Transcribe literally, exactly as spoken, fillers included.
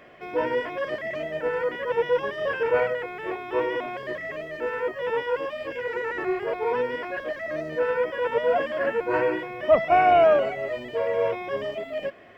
Ho, ho!